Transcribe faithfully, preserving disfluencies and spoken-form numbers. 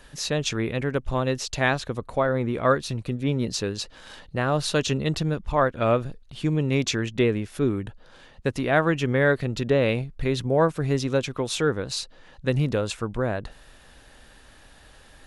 century entered upon its task of acquiring the arts and conveniences, now such an intimate part of human nature's daily food, that the average American today pays more for his electrical service than he does for bread.